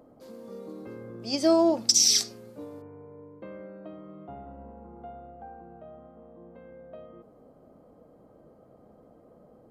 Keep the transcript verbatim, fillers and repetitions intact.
Wieso?